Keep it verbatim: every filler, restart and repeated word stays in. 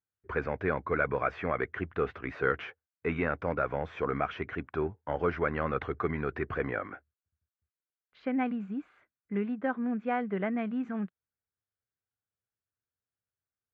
Présenté en collaboration avec Cryptost Research, ayez un temps d'avance sur le marché crypto en rejoignant notre communauté premium. Chainalysis, le leader mondial de l'analyse en